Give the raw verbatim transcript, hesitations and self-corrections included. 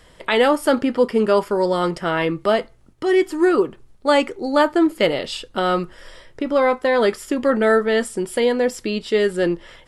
I know some people can go for a long time, but but it's rude. Like, let them finish. Um, people are up there, like, super nervous and saying their speeches, and